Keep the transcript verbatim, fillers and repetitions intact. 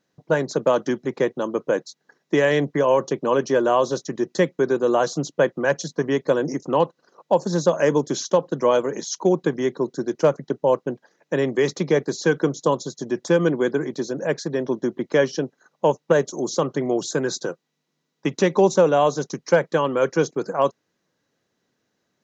complaints about duplicate number plates. The A N P R technology allows us to detect whether the license plate matches the vehicle, and if not, officers are able to stop the driver, escort the vehicle to the traffic department, and investigate the circumstances to determine whether it is an accidental duplication of plates or something more sinister. The tech also allows us to track down motorists without